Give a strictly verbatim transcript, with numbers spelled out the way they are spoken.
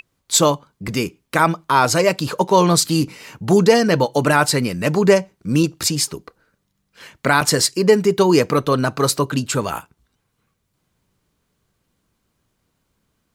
Co, kdy, kam a za jakých okolností bude nebo obráceně nebude mít přístup. Práce s identitou je proto naprosto klíčová.